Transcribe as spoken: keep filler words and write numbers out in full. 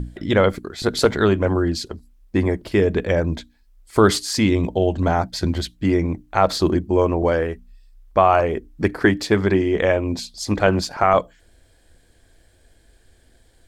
You know, such, such early memories of being a kid and first seeing old maps and just being absolutely blown away by the creativity and sometimes how